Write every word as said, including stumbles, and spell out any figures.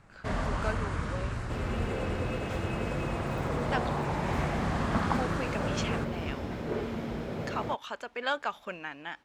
คือกูก็รู้เว้ยแต่กูคุยกับพี่แชมป์แล้วเขาบอกเขาจะไปเลิกกับคนนั้นน่ะ